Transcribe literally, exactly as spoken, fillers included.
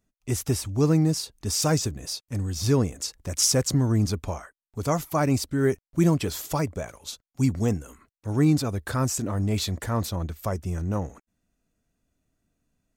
It's this willingness, decisiveness, and resilience that sets Marines apart. With our fighting spirit, we don't just fight battles, we win them. Marines are the constant our nation counts on to fight the unknown.